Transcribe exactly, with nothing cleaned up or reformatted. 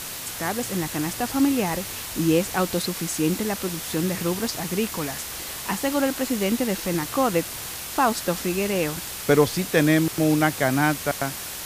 estables en la canasta familiar y es autosuficiente en la producción de rubros agrícolas, aseguró el presidente de FENACODET, Fausto Figuereo. Pero sí tenemos una canasta